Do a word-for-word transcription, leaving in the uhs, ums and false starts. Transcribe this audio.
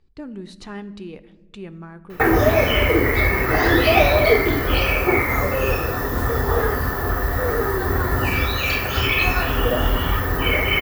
Don't lose time, dear, dear Margaret.